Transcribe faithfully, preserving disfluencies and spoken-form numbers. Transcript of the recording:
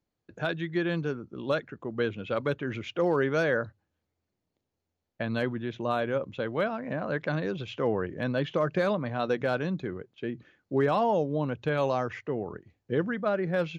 how'd you get into the electrical business? I bet there's a story there. And they would just light up and say, well, yeah, there kind of is a story. And they start telling me how they got into it. See, we all want to tell our story. Everybody has